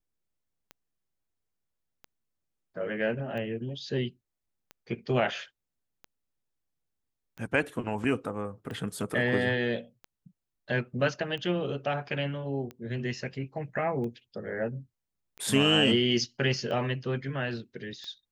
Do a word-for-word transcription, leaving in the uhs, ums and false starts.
tá ligado? Aí eu não sei. O que que tu acha? Repete que eu não ouvi, eu tava prestando atenção em outra coisa. É, é, basicamente eu, eu tava querendo vender isso aqui e comprar outro, tá ligado? Sim, Mas preço, aumentou demais o preço.